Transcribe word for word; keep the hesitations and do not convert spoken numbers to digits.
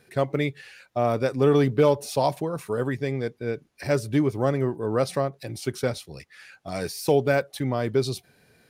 company uh, that literally built software for everything that, that has to do with running a, a restaurant and successfully. I uh, sold that to my business